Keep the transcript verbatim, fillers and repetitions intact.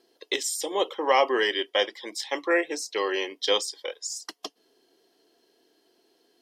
is somewhat corroborated by the contemporary historian Josephus.